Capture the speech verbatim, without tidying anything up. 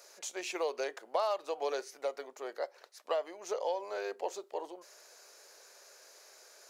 Polityczny środek, bardzo bolesny dla tego człowieka, sprawił, że on poszedł po rozum.